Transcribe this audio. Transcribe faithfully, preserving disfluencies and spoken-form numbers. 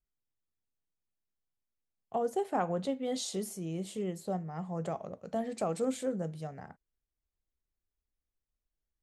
哦，在法国这边实习是算蛮好找的，但是找正式的比较难。